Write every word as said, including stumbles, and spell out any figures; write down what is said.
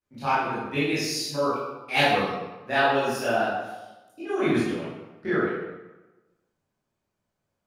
I'm talking the biggest smirk ever. That was, uh, you know what he was doing, period.